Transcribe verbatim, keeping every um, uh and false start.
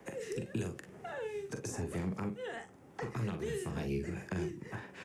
Look, Sophie, I'm, I'm, I'm not going to fire you. Um,